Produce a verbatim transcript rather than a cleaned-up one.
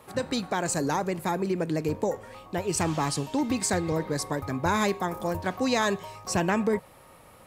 the pig para sa Love and Family maglagay po ng isang basong tubig sa northwest part ng bahay. Pang kontra po yan sa number